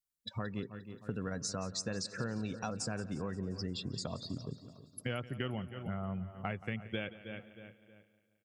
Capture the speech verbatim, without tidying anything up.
target for the Red Sox that is currently outside of the organization this offseason? Yeah, that's a good one. Um, I think that